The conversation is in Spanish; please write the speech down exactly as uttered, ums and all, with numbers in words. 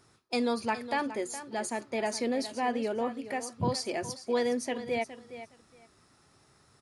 En los lactantes, las alteraciones radiológicas óseas pueden ser diagnosticadas.